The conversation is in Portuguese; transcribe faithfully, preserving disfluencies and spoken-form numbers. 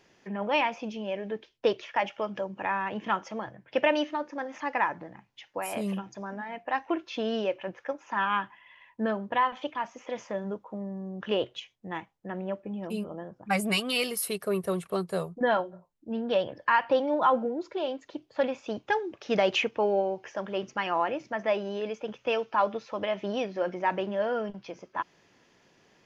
não ganhar esse dinheiro do que ter que ficar de plantão pra, em final de semana. Porque pra mim, final de semana é sagrado, né? Tipo, é, final de semana é pra curtir, é pra descansar, não pra ficar se estressando com o cliente, né? Na minha opinião, Sim. pelo menos. Mas nem eles ficam, então, de plantão? Não, ninguém. Ah, tem alguns clientes que solicitam, que daí, tipo, que são clientes maiores, mas daí eles têm que ter o tal do sobreaviso, avisar bem antes e tal.